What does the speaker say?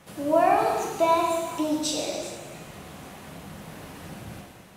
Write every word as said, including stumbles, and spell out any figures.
World's best beaches.